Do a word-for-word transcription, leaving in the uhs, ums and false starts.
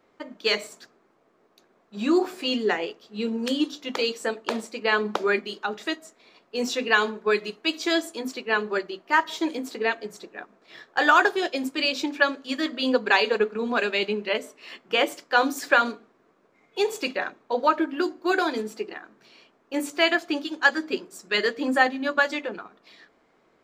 a guest, you feel like you need to take some Instagram worthy outfits, Instagram worthy pictures, Instagram worthy caption, Instagram, Instagram. A lot of your inspiration from either being a bride or a groom or a wedding dress guest comes from Instagram, or what would look good on Instagram, instead of thinking other things, whether things are in your budget or not.